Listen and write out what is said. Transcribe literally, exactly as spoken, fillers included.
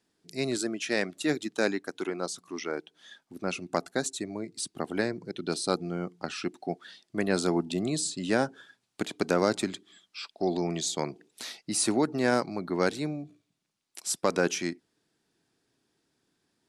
и не замечаем тех деталей, которые нас окружают. В нашем подкасте мы исправляем эту досадную ошибку. Меня зовут Денис, я преподаватель школы Унисон. И сегодня мы говорим с подачи